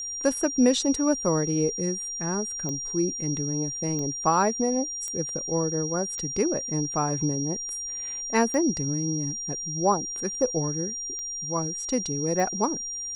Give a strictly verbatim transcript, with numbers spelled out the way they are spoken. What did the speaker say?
The submission to authority is as complete in doing a thing in five minutes, if the order was to do it in five minutes, as in doing it at once, if the order was to do it at once.